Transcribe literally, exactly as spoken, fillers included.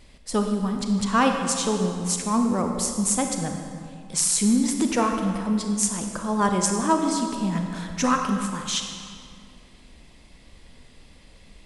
So he went and tied his children with strong ropes and said to them, "As soon as the Draken comes in sight, call out as loud as you can, Drakenflesh."